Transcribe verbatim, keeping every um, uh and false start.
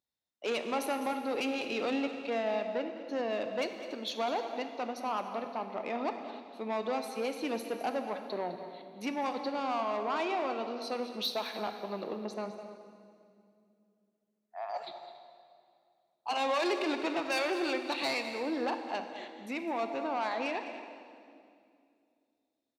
ي مثلًا برضه إيه، يقول لِك بنت بنت مش ولد، بنت مثلًا عبّرت عن رأيها في موضوع سياسي بس بأدب واحترام، دي مواطنة واعية والّا ده تصرُّف مش صح؟ لأ، كنّا نقول مثلًا أنا باقول لِك اللي كنّا بنعمله في الامتحان، نقول لأ، دي مواطنة واعية